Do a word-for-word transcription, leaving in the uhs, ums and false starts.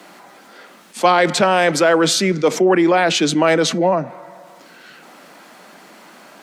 Five times I received the forty lashes minus one.